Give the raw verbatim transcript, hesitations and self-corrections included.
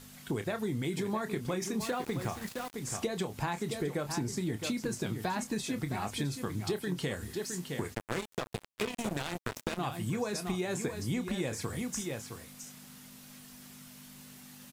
with every major marketplace and shopping cart. Schedule package pickups and see your cheapest and fastest shipping options from different carriers. With rates up to eighty-nine percent off U S P S and U P S rates.